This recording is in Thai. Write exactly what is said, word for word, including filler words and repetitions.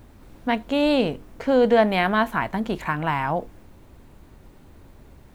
แม็กกี้คือเดือนนี้มาสายตั้งกี่ครั้งแล้ว